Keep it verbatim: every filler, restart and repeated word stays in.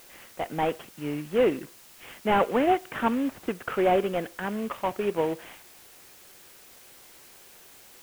that make you you. Now, when it comes to creating an uncopyable